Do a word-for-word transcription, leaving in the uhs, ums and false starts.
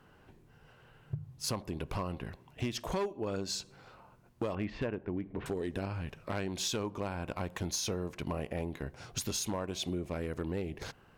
something to ponder. His quote was, well, he said it the week before he died, "I am so glad I conserved my anger. It was the smartest move I ever made."